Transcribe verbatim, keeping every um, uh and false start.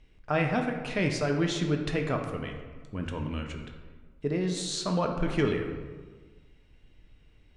"I have a case I wish you would take up for me," went on the merchant. "It is somewhat peculiar."